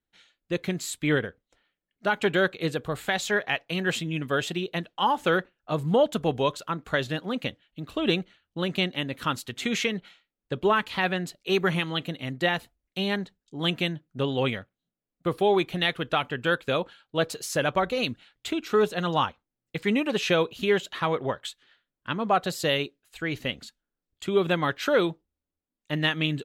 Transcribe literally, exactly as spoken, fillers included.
The Conspirator. Doctor Dirk is a professor at Anderson University and author of multiple books on President Lincoln, including Lincoln and the Constitution, The Black Heavens, Abraham Lincoln and Death, and Lincoln the Lawyer. Before we connect with Doctor Dirk, though, let's set up our game, Two Truths and a Lie. If you're new to the show, here's how it works. I'm about to say three things. Two of them are true, and that means